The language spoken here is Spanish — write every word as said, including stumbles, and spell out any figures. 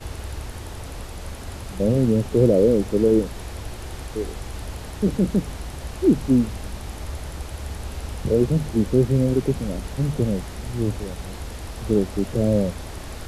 Bueno, yo no escojo la B, solo yo. Sí, sí. Oigan, y fue ese nombre que se me ha conocido, pero escucha